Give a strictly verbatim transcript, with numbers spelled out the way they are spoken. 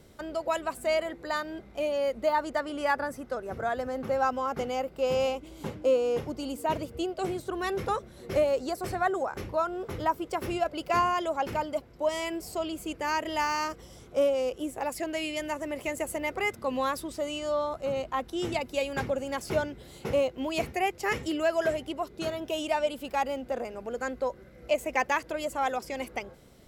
¿Cuál va a ser el plan eh, de habitabilidad transitoria? Probablemente vamos a tener que eh, utilizar distintos instrumentos eh, y eso se evalúa. Con la ficha F I B aplicada, los alcaldes pueden solicitar la eh, instalación de viviendas de emergencia Cenepred, como ha sucedido eh, aquí, y aquí hay una coordinación eh, muy estrecha, y luego los equipos tienen que ir a verificar en terreno. Por lo tanto, ese catastro y esa evaluación están.